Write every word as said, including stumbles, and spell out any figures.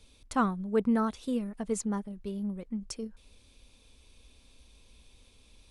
Tom would not hear of his mother being written to.